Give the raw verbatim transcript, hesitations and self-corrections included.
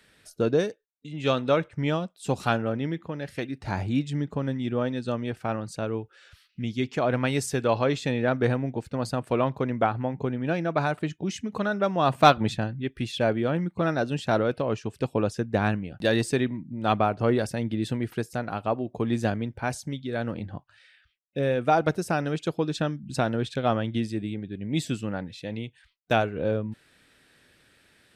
داده. این ژان دارک میاد سخنرانی میکنه، خیلی تهییج میکنه نیروهای نظامی فرانسه رو، میگه که آره من یه صداهایی شنیدم بهمون گفته مثلا فلان کنیم بهمان کنیم اینا اینا به حرفش گوش میکنن و موفق میشن، یه پیشرویایی میکنن، از اون شرایط آشفته خلاصه در میاد. در یه سری نبردهایی اصلا انگلیسو میفرستن عقب و کلی زمین پس میگیرن و اینها. و البته سرنوشت خودش هم سرنوشت غم انگیزی دیگه میدونیم، میسوزوننش. یعنی در